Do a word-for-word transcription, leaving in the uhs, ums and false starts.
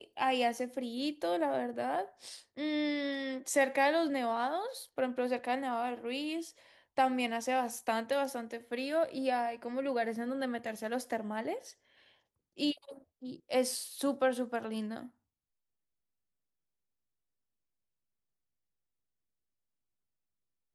Ahí hace frío, la verdad. Mm, cerca de los nevados, por ejemplo, cerca del Nevado de Ruiz, también hace bastante, bastante frío y hay como lugares en donde meterse a los termales y, y es súper, súper lindo.